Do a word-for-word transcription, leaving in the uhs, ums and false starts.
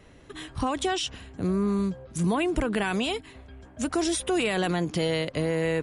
chociaż mm, w moim programie wykorzystuję elementy y,